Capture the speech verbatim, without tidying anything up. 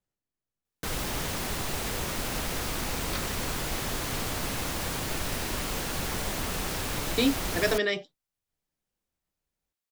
Sí, acá también hay.